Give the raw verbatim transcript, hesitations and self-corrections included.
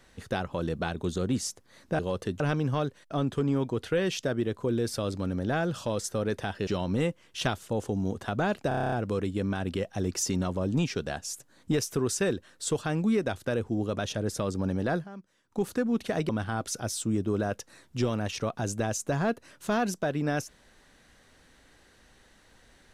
در حال برگزاری است. در همین حال آنتونیو گوترش دبیر کل سازمان ملل خواستار تحقیق جامع، شفاف و معتبر درباره مرگ الکسی ناوالنی شده است. یستروسل سخنگوی دفتر حقوق بشر سازمان ملل هم گفته بود که اگر حبس از سوی دولت جانش را از دست دهد، فرض بر این است